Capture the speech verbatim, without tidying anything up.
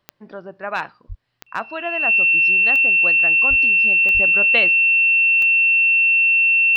centros de trabajo. Afuera de las oficinas se encuentran contingentes en protesta.